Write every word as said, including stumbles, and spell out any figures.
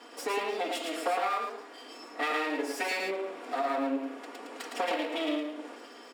same H D file and the same um, ten eighty p